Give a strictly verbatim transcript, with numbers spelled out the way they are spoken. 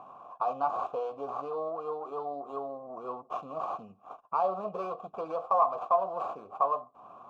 Aí nas férias eu, eu, eu, eu, eu tinha assim. Ah, eu lembrei o que eu ia falar, mas fala você, fala